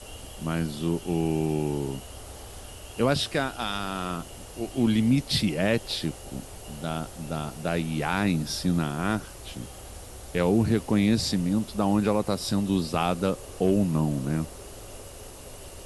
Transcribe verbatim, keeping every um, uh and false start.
Mas o... o... Eu acho que a, a, o, o limite ético da, da, da I A em si na arte é o reconhecimento de onde ela está sendo usada ou não, né?